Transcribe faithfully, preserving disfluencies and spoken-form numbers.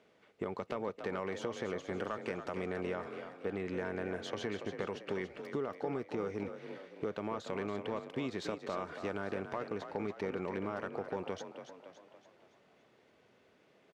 jonka tavoitteena oli sosialismin rakentaminen, ja venäläinen sosialismi perustui kyläkomiteoihin, joita maassa oli noin tuhatviisisataa, ja näiden paikalliskomiteoiden oli määrä kokoontua